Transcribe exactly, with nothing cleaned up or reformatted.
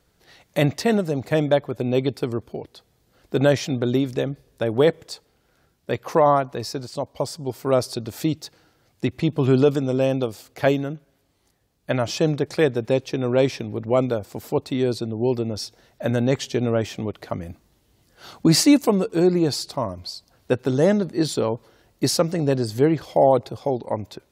And ten of them came back with a negative report. The nation believed them. They wept. They cried. They said, it's not possible for us to defeat the people who live in the land of Canaan. And Hashem declared that that generation would wander for forty years in the wilderness, and the next generation would come in. We see from the earliest times that the land of Israel is something that is very hard to hold on to.